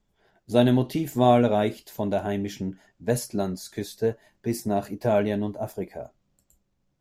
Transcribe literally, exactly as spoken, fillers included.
Seine Motivwahl reicht von der heimischen Westlandsküste bis nach Italien und Afrika.